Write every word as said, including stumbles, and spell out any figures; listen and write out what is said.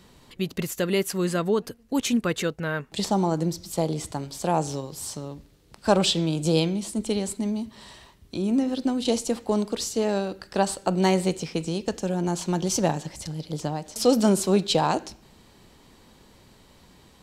Ведь представлять свой завод очень почетно. Пришла молодым специалистам сразу с хорошими идеями, с интересными. И, наверное, участие в конкурсе как раз одна из этих идей, которую она сама для себя захотела реализовать. Создан свой чат.